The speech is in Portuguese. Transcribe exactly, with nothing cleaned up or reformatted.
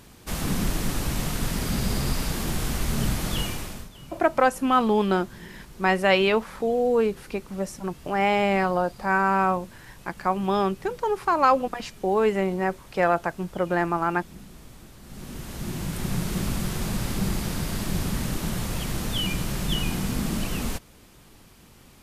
Para a próxima aluna, mas aí eu fui, fiquei conversando com ela, tal, acalmando, tentando falar algumas coisas, né, porque ela tá com um problema lá na...